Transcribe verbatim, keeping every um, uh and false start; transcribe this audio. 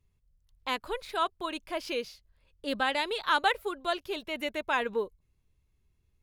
এখন সব পরীক্ষা শেষ। এবার আমি আবার ফুটবল খেলতে যেতে পারবো।